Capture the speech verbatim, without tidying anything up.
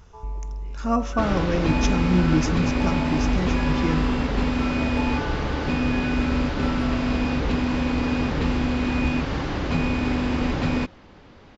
How far away Changi Business Park is there from here?